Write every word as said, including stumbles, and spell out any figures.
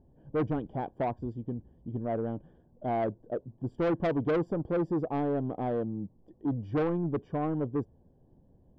They're giant cat foxes you can you can ride around. Uh, the story probably goes some places. I am I am enjoying the charm of this.